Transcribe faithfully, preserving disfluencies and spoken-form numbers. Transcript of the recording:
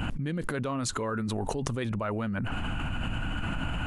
Mimic Adonis gardens were cultivated by women.